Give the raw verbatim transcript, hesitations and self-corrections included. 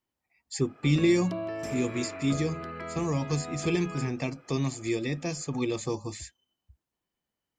Su píleo y obispillo son rojos y suelen presentar tonos violetas sobre los ojos.